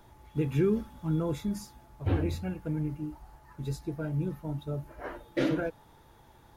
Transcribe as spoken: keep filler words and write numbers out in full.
They drew on notions of traditional community to justify new forms of authority.